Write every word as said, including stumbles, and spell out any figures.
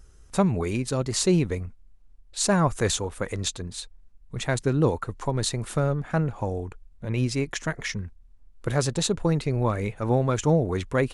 Some weeds are deceiving. Sow thistle, for instance, which has the look of promising firm handhold and easy extraction, but has a disappointing way of almost always breaking